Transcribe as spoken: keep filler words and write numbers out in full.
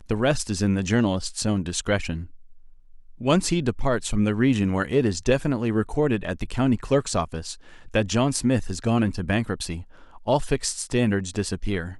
The rest is in the journalist's own discretion. Once he departs from the region where it is definitely recorded at the county clerk's office that John Smith has gone into bankruptcy, all fixed standards disappear.